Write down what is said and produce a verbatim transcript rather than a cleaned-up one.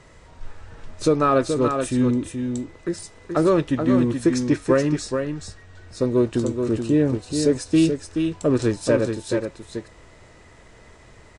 So now let's so go, now let's to, go to. I'm going to I'm do going to sixty do frames. frames. So I'm going to so click, click here, click here, sixty. sixty. Obviously set it to set it to sixty.